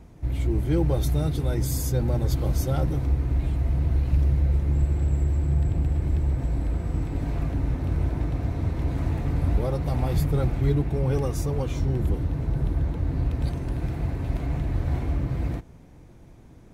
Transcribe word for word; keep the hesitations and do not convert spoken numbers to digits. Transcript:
Choveu bastante nas semanas passadas. Agora tá mais tranquilo com relação à chuva.